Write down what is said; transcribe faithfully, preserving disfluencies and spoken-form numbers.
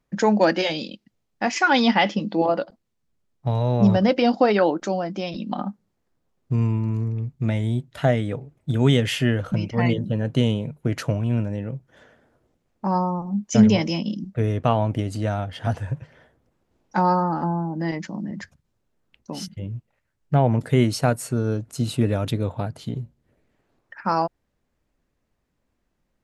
中国电影，它上映还挺多的。你们哦，那边会有中文电影吗？嗯，没太有，有也是很没太有。多年前的电影会重映的那种，哦，经像什么，典电影。对，《霸王别姬》啊啥的。啊啊，那种那种，懂。行，那我们可以下次继续聊这个话题。好。